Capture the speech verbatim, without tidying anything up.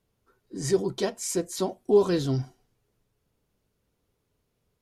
zéro quatre sept cents Oraison